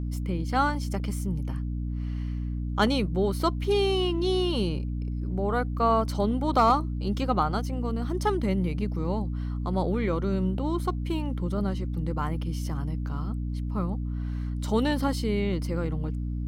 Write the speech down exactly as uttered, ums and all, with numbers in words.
스테이션 시작했습니다. 아니 뭐 서핑이 뭐랄까 전보다 인기가 많아진 거는 한참 된 얘기고요. 아마 올 여름도 서핑 도전하실 분들 많이 계시지 않을까 싶어요. 저는 사실 제가 이런 걸